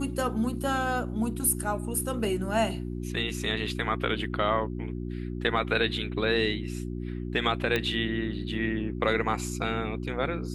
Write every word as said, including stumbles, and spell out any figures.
muita, muita, muitos cálculos também, não é? Sim, sim, a gente tem matéria de cálculo, tem matéria de inglês, tem matéria de, de programação, tem várias.